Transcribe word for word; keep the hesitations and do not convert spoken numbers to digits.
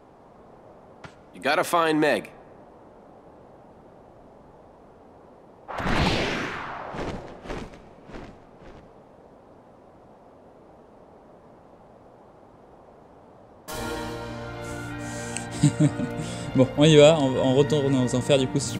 You gotta find Meg. Bon, on y va, on, on retourne aux enfers du coup.